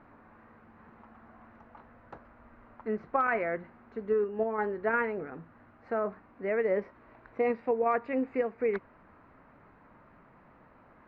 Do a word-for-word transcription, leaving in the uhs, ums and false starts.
inspired to do more in the dining room. So there it is. Thanks for watching. Feel free to